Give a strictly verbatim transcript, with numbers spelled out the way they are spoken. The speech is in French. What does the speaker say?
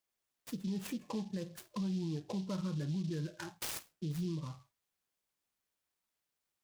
C'est une suite complète en ligne comparable à Google Apps et Zimbra.